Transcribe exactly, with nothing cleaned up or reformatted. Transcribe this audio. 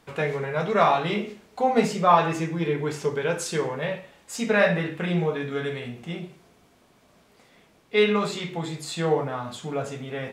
ottengono i naturali. Come si va ad eseguire questa operazione? Si prende il primo dei due elementi e lo si posiziona sulla semiretta